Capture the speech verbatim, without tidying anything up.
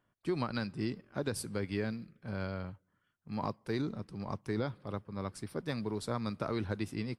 Cuma nanti ada sebagian uh, mu'attil atau mu'attilah, para penolak sifat yang berusaha mentakwil hadis ini